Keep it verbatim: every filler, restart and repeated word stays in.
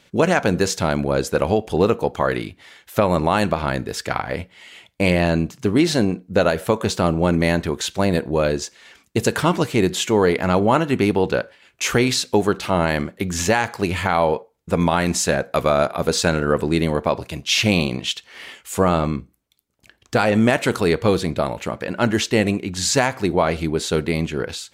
What happened this time was that a whole political party fell in line behind this guy. And the reason that I focused on one man to explain it was it's a complicated story, and I wanted to be able to trace over time exactly how the mindset of a of a senator, of a leading Republican, changed from diametrically opposing Donald Trump and understanding exactly why he was so dangerous